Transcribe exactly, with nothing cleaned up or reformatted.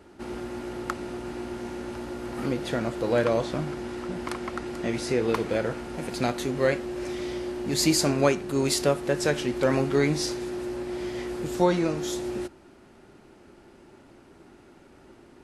Let me turn off the light also. Maybe see a little better if it's not too bright. You see some white gooey stuff. That's actually thermal grease. Before you